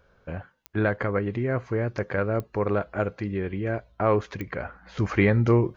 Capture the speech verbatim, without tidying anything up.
La caballería fue atacada por la artillería austríaca, sufriendo